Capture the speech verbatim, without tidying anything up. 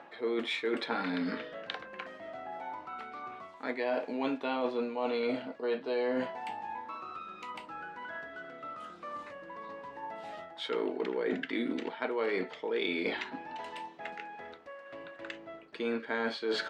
Code Showtime. I got one thousand money right there. So what do I do? How do I play? Game passes,